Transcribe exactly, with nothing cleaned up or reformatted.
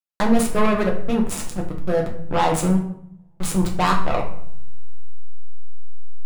I must go over to Pink's, said the kid, rising, for some tobacco.